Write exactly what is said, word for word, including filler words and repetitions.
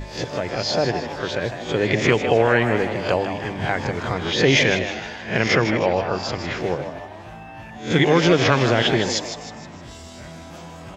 like a sedative per se, so they can feel boring or they can dull the impact of a conversation, and I'm sure we've all heard some before. So the origin of the term was actually in